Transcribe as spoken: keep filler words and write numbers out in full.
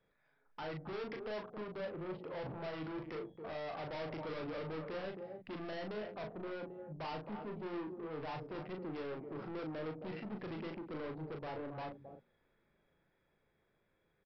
I don't talk to the rest of my root uh, about ecology। और बोलते हैं कि मैंने अपने बाकी के जो रास्ते थे तो ये उसमें मैंने किसी भी तरीके की इकोलॉजी के बारे में बात